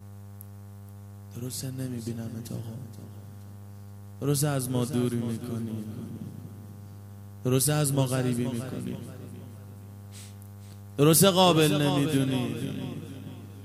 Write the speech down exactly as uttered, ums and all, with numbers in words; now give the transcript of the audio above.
درسته نمیبینمت آقا، درسته از ما دوری میکنی، درسته از ما غریبی میکنی، درسته قابل نمیدونی،